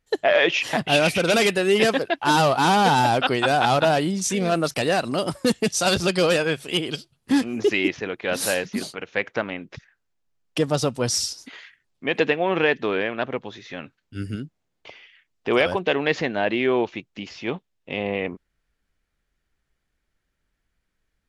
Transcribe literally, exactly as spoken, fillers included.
Eh, sh- Además, sh- perdona que te diga, pero... Ah, ah, cuidado, ahora ahí sí me mandas callar, ¿no? ¿Sabes lo que voy a decir? Mm, Sí, sé lo que vas a decir perfectamente. ¿Qué pasó, pues? Mira, te tengo un reto, eh, una proposición. Ujú. Te voy A a ver. contar un escenario ficticio. eh,